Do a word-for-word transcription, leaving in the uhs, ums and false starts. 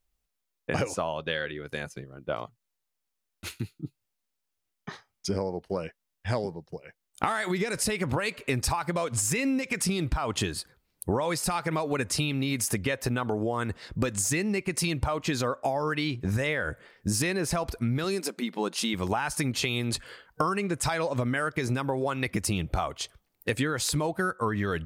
in oh. solidarity with Anthony Rendon. It's a hell of a play. Hell of a play. All right, we got to take a break and talk about Zyn nicotine pouches. We're always talking about what a team needs to get to number one, but Zyn nicotine pouches are already there. Zyn has helped millions of people achieve lasting change, earning the title of America's number one nicotine pouch. If you're a smoker or you're a